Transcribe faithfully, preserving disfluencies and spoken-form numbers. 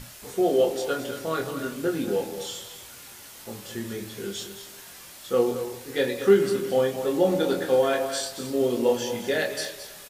four watts down to five hundred milliwatts on two meters. So again, it proves the point, the longer the coax, the more the loss you get.